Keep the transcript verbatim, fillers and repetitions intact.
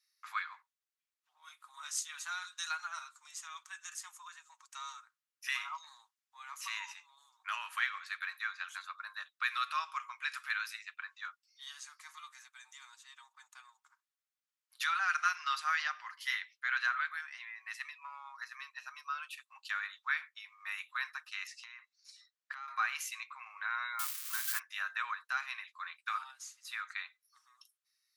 Fuego. Uy, ¿cómo así? O sea, de la nada comenzó a prenderse en fuego ese computador. Sí. ¿O era humo? ¿O era fuego? Sí, sí. Humo. No, fuego, se prendió, se alcanzó a prender. Pues no todo por completo, pero sí se prendió. ¿Y eso qué fue lo que se prendió? No se dieron cuenta nunca. Yo la verdad no sabía por qué, pero ya luego en ese mismo, ese, esa misma noche como que averigüé y me di cuenta que es que cada país tiene como una, una cantidad de voltaje en el conector, ah, sí, ¿sí o qué? Uh-huh.